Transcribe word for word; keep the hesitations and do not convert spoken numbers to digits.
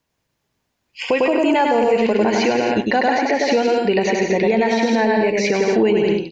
Fue coordinador de formación y capacitación de la Secretaría Nacional de Acción Juvenil.